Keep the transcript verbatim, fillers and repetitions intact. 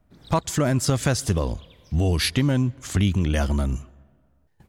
Podfluencer Festival, wo Stimmen fliegen lernen.